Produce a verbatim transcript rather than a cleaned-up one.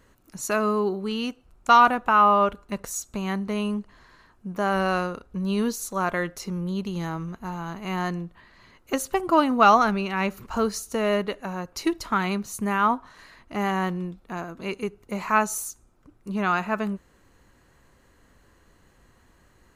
So we thought about expanding the newsletter to Medium, uh, and it's been going well. I mean, I've posted uh, two times now, and uh, it, it, it has, you know, I haven't